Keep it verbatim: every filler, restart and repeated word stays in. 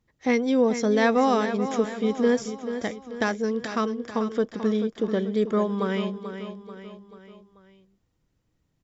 And it was a level of intrusiveness that doesn't come comfortably to the liberal mind.